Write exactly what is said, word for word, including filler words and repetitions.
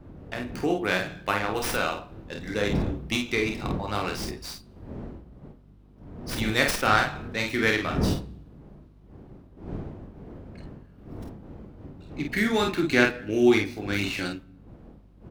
and programmed by ourselves and relate to big data analysis. See you next time. Thank you very much. If you want to get more information